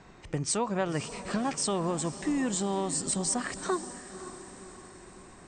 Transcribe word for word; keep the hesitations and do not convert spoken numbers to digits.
Je bent zo geweldig glad, zo, zo puur, zo, zo zacht. Oh.